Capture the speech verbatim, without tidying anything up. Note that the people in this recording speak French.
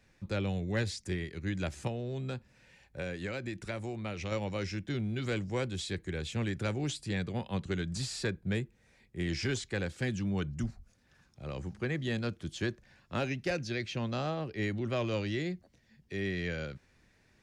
Talon Ouest et rue de la Faune. Euh, il y aura des travaux majeurs. On va ajouter une nouvelle voie de circulation. Les travaux se tiendront entre le dix-sept mai et jusqu'à la fin du mois d'août. Alors, vous prenez bien note tout de suite. Henri quatre, direction nord, et boulevard Laurier. Et euh,